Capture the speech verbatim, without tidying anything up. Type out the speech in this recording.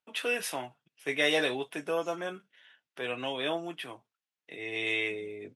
mucho de eso. Sé que a ella le gusta y todo también, pero no veo mucho. Eh,